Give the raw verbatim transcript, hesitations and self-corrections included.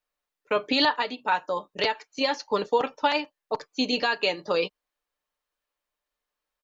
Propila adipato reakcias kun fortaj oksidigagentoj.